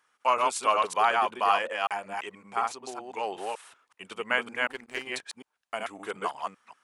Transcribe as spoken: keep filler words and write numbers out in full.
Forests are divided by an impassable gulf into the men who can take it and who cannot.